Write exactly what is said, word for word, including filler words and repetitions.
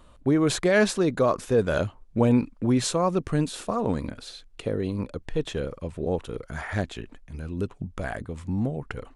We were scarcely got thither when we saw the prince following us, carrying a pitcher of water, a hatchet, and a little bag of mortar.